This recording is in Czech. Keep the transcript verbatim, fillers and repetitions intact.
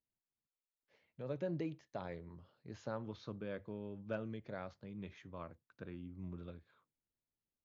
No tak ten date time je sám o sobě jako velmi krásný nešvar, který v modelech